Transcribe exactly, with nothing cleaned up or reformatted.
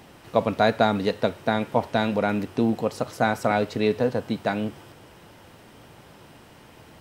ก็ปัญหาตามจะตักต่างพอต่างโบราณวิตูกดศักษาสลายเฉลี่ยทั้งที่ตั้ง